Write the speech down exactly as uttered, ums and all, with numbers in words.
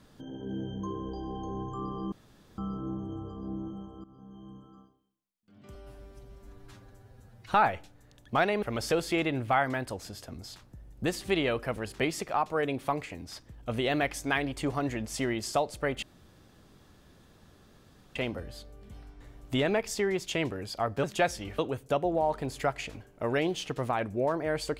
Hi, my name is from Associated Environmental Systems. This video covers basic operating functions of the M X ninety-two hundred series salt spray ch chambers. The M X series chambers are built with Jessie built with double wall construction, arranged to provide warm air circulation